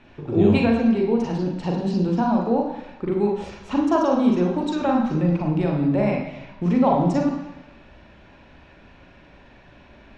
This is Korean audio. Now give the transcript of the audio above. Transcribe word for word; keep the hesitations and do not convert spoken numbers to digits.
그렇군요. 오기가 생기고 자존, 자존심도 상하고, 그리고 삼 차전이 이제 호주랑 붙는 경기였는데 우리가 언제부터